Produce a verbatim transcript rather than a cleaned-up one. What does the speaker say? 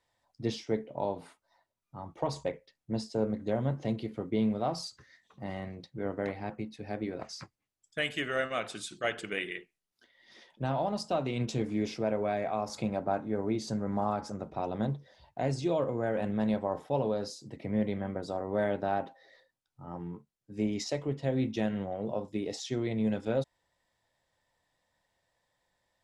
district of um, Prospect. Mister McDermott, thank you for being with us, and we're very happy to have you with us. Thank you very much. It's great to be here. Now, I want to start the interview straight away asking about your recent remarks in the Parliament. As you're aware, and many of our followers, the community members are aware, that um, the Secretary General of the Assyrian University